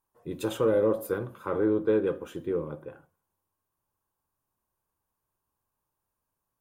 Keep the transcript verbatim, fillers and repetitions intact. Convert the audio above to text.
Itsasora erortzen jarri dute diapositiba batean.